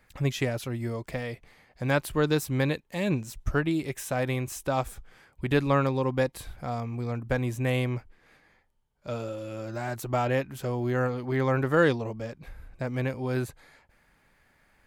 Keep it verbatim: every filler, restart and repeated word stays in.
I think she asks, "Are you okay?" And that's where this minute ends. Pretty exciting stuff. We did learn a little bit. Um, we learned Benny's name. Uh, that's about it. So we are we learned a very little bit. That minute was